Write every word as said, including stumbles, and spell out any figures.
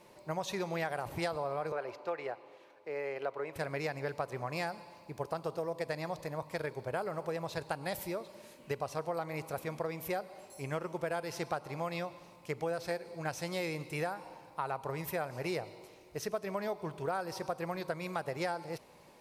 No hemos sido muy agraciados a lo largo de la historia eh, la provincia de Almería a nivel patrimonial y, por tanto, todo lo que teníamos tenemos que recuperarlo. No podíamos ser tan necios de pasar por la administración provincial y no recuperar ese patrimonio que pueda ser una seña de identidad a la provincia de Almería. Ese patrimonio cultural, ese patrimonio también material,